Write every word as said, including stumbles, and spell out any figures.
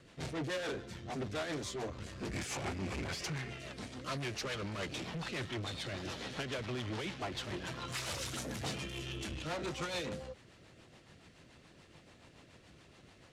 Forget it. I'm a dinosaur. Before I move mystery. I'm your trainer, Mike. You can't be my trainer. Maybe I believe you ate my trainer. Time to train.